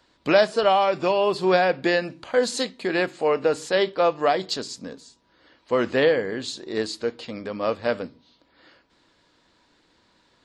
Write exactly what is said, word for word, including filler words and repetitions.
Blessed are those who have been persecuted for the sake of righteousness, for theirs is the kingdom of heaven.